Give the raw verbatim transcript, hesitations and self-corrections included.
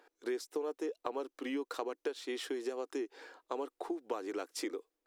রেস্তোরাঁতে আমার প্রিয় খাবারটা শেষ হয়ে যাওয়াতে আমার খুব বাজে লাগছিল।